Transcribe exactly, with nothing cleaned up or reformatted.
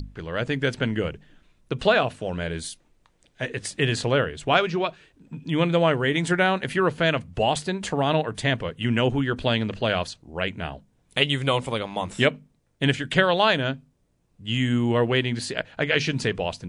I think that's been good. The playoff format is it's it is hilarious. Why would you want you want to know why ratings are down? If you're a fan of Boston, Toronto, or Tampa, you know who you're playing in the playoffs right now. And you've known for like a month. Yep. And if you're Carolina, you are waiting to see. I, I shouldn't say Boston.